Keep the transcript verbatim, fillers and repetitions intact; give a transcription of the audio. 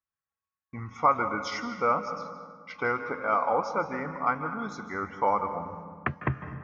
Im Falle des Schülers stellte er außerdem eine Lösegeldforderung.